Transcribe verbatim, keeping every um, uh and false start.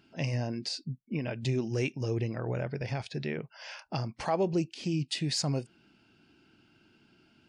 and, you know, do late loading or whatever they have to do. Um, probably key to some of